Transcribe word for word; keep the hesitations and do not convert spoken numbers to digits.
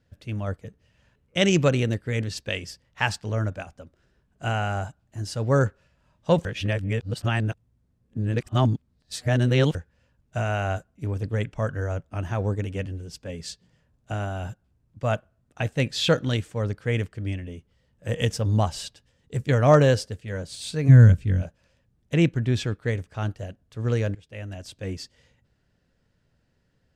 N F T market. Anybody in the creative space has to learn about them. Uh, and so we're hoping to get this time uh, with a great partner on, on how we're going to get into the space. Uh, but I think certainly for the creative community, it's a must. If you're an artist, if you're a singer, if you're a, any producer of creative content, to really understand that space.